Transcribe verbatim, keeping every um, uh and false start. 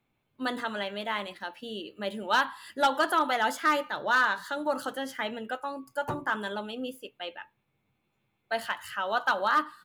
มันทำอะไรไม่ได้นะคะพี่หมายถึงว่าเราก็จองไปแล้วใช่แต่ว่าข้างบนเขาจะใช้มันก็ต้องก็ต้องตามนั้นเราไม่มีสิทธิ์ไปแบบไปขัดเขาว่าแต่ว่า